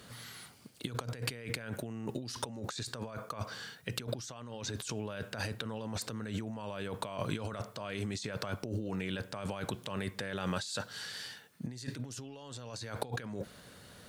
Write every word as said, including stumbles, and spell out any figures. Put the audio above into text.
joka tekee ikään kuin uskomuksista vaikka, että joku sanoo sit sulle, että heitä on olemassa tämmöinen Jumala, joka johdattaa ihmisiä tai puhuu niille tai vaikuttaa niiden elämässä. Niin sitten kun sulla on sellaisia kokemuksia,